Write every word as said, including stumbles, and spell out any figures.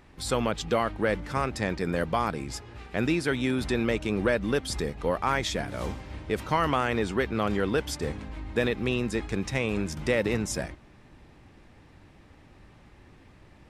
so much dark red content in their bodies, and these are used in making red lipstick or eyeshadow. If carmine is written on your lipstick, then it means it contains dead insects.